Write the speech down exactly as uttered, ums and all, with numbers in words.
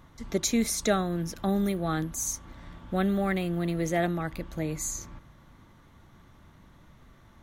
the two stones only once, one morning when he was at a marketplace.